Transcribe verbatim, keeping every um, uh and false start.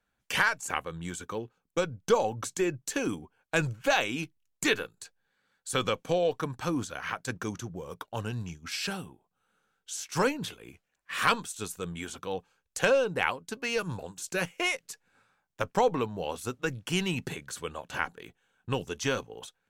Cats have a musical, but dogs did too, and they didn't. So the poor composer had to go to work on a new show. Strangely, Hamsters the Musical turned out to be a monster hit. The problem was that the guinea pigs were not happy, nor the gerbils,